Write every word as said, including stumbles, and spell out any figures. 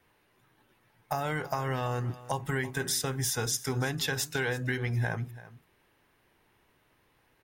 Aer Arann operated services to Manchester and Birmingham.